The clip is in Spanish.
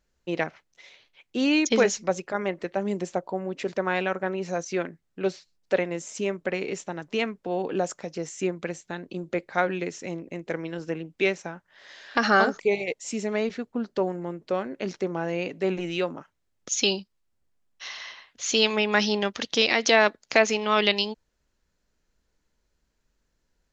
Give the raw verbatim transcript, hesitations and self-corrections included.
mirar. Y Sí, sí, pues sí. básicamente también destacó mucho el tema de la organización. Los trenes siempre están a tiempo, las calles siempre están impecables en, en términos de limpieza, Ajá, aunque sí se me dificultó un montón el tema de, del idioma. sí, sí, me imagino, porque allá casi no hablan inglés.